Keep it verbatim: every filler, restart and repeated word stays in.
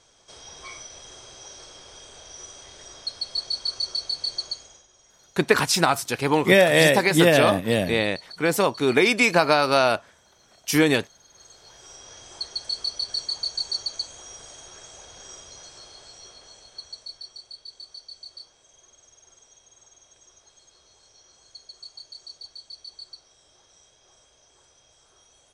그때 같이 나왔었죠. 개봉을 예, 비슷하게 예, 했었죠. 예, 예. 예. 그래서 그 레이디 가가가 주연이었죠.